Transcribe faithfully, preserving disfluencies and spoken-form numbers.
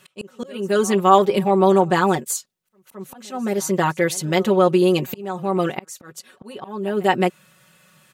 including those involved in hormonal balance. From functional medicine doctors to mental well-being and female hormone experts, we all know that med-